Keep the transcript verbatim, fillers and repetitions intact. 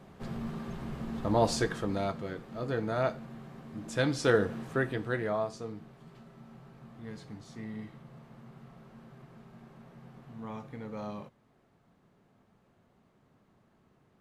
I'm all sick from that, but other than that, the temps are freaking pretty awesome. You guys can see I'm rocking about